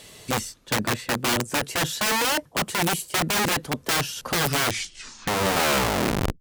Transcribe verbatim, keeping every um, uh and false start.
z czego się bardzo cieszymy. Oczywiście będzie to też korzyść